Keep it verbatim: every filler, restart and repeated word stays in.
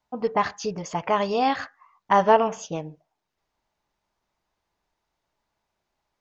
de partie de sa carrière à Valenciennes.